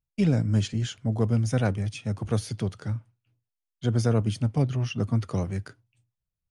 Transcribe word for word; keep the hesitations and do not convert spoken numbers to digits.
Ile, myślisz, mogłabym zarabiać jako prostytutka, żeby zarobić na podróż dokądkolwiek?